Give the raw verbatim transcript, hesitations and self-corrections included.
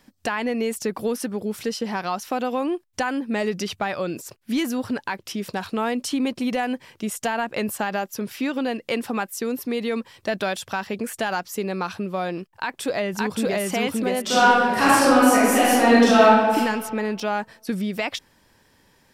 deine nächste große berufliche Herausforderung? Dann melde dich bei uns. Wir suchen aktiv nach neuen Teammitgliedern, die Startup Insider zum führenden Informationsmedium der deutschsprachigen Startup-Szene machen wollen. Aktuell suchen Aktuell wir Sales Manager, Customer Success Manager, Finanzmanager sowie Werkstätten.